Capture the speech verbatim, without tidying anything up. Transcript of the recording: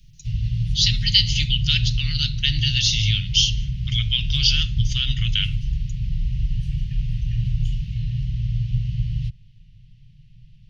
Sempre té dificultats a l'hora de prendre decisions, per la qual cosa ho fa amb retard.